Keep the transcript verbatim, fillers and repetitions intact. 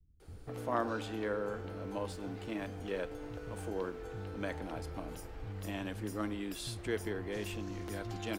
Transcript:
Farmers here, uh, most of them can't yet afford a mechanized pump. And if you're going to use strip irrigation, you have to generate